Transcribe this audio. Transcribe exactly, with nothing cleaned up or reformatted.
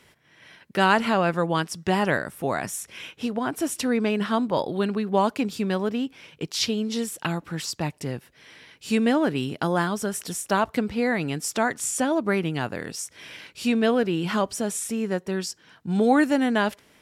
God, however, wants better for us. He wants us to remain humble. When we walk in humility, it changes our perspective. Humility allows us to stop comparing and start celebrating others. Humility helps us see that there's more than enough